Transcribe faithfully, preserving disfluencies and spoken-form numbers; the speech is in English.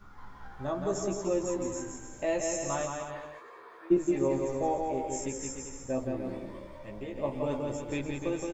Number sequence is S nine zero four eight six W and date of birth is twenty-first